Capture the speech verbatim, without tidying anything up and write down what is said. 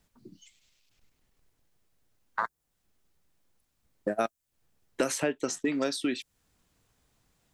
Ja, das ist halt das Ding, weißt du, ich